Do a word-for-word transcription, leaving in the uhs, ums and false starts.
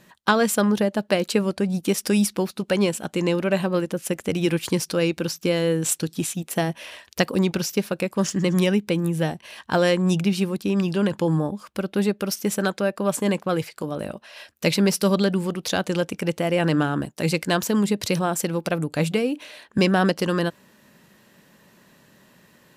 Ale samozřejmě ta péče o to dítě stojí spoustu peněz a ty neurorehabilitace, které ročně stojí prostě sto tisíce, tak oni prostě fakt jako neměli peníze, ale nikdy v životě jim nikdo nepomohl, protože prostě se na to jako vlastně nekvalifikovali. Jo. Takže my z tohohle důvodu třeba tyhle ty kritéria nemáme. Takže k nám se může přihlásit opravdu každej. My máme ty nominace